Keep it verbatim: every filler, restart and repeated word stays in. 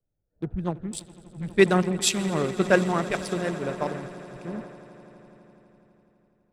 De plus en plus, du fait d'injonctions, heu, totalement impersonnelles de la part de l'institution